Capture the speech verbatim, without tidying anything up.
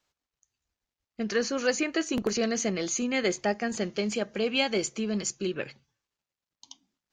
Entre sus recientes incursiones en el cine destacan Sentencia previa de Steven Spielberg.